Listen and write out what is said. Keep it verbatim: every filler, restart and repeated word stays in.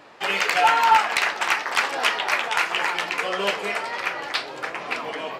Coloque.